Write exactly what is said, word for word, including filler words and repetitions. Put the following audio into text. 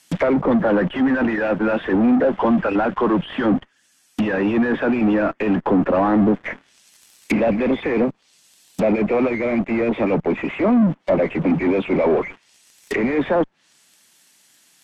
tal contra la criminalidad, la segunda contra la corrupción, y ahí en esa línea el contrabando, y la tercera, darle todas las garantías a la oposición para que cumpliera su labor. En esas